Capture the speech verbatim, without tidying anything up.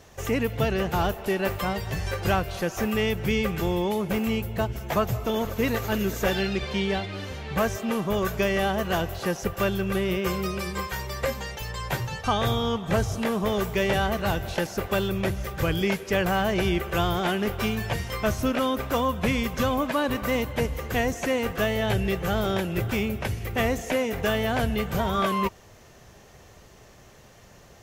सिर पर हाथ रखा, राक्षस ने भी मोहिनी का भक्तों फिर अनुसरण किया। भस्म हो गया राक्षस पल में, हाँ भस्म हो गया राक्षस पल में। बलि चढ़ाई प्राण की, असुरों को भी जो वर देते, ऐसे दया निधान की, ऐसे दया निधान।